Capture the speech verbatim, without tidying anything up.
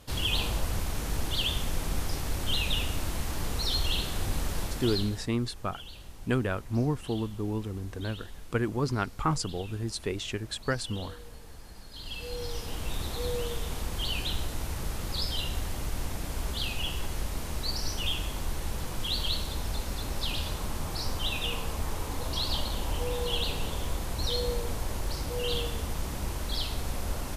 Stood in the same spot, no doubt more full of bewilderment than ever, but it was not possible that his face should express more.